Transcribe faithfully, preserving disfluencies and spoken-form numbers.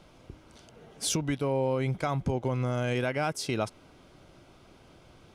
Subito in campo con i ragazzi, la